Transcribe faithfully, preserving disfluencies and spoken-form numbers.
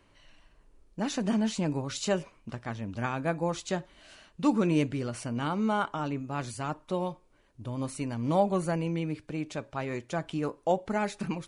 Naša današnja gošća, da kažem draga gošća, dugo nije bila sa nama, ali baš zato donosi nam mnogo zanimljivih priča, pa joj čak i opraštamo